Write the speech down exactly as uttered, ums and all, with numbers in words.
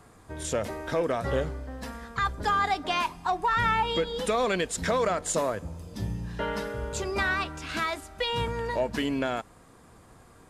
Sir, cold out there. I've gotta get away. But darling, it's cold outside. Tonight has been... I've been, uh...